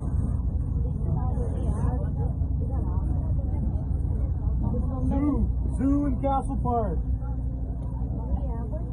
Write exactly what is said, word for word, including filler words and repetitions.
Zoo, zoo in Castle Park.